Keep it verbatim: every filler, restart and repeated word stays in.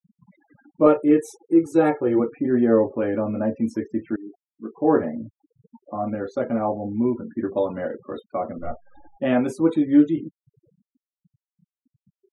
But it's exactly what Peter Yarrow played on the nineteen sixty-three recording on their second album, Movement, Peter, Paul, and Mary, of course, we're talking about. And this is what you usually